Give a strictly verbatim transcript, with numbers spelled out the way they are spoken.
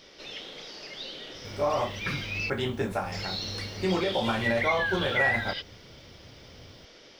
ก็พอดีตื่นสายครับพี่มุดเรียกผมมามีอะไรก็พูดเลยก็ได้นะครับ